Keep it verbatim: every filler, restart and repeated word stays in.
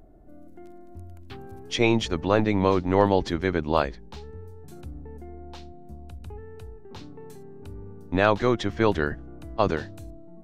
Change the blending mode normal to vivid light. Now go to Filter, Other.